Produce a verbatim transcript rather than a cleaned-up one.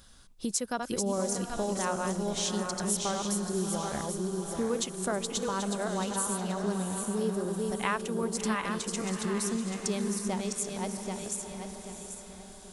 He took up the oars and pulled out over the sheet of sparkling blue water, through which at first the bottom of white sand glimmered wavily, but afterwards tightened to translucent, dim depths.